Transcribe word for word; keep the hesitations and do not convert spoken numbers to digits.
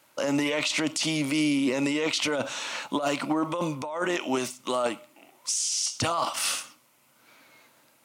and the extra T V and the extra, like, we're bombarded with, like, stuff.